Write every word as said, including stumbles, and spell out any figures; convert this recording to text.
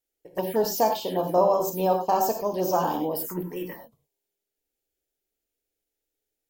the first section of Lowell's neoclassical design was completed.